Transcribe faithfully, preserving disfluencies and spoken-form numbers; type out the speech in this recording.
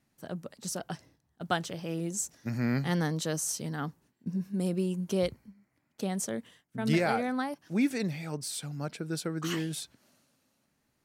a, just a, a bunch of haze, mm-hmm. and then just, you know, maybe get cancer from yeah. it later in life. We've inhaled so much of this over the years.